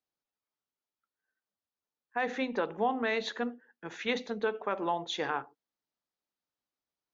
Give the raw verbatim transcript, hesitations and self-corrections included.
Hy fynt dat guon minsken in fierstente koartlânsje ha.